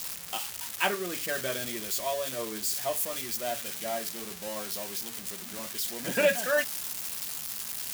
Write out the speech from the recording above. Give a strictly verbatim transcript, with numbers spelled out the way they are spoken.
Uh, I don't really care about any of this. All I know is, how funny is that that guys go to bars always looking for the drunkest woman?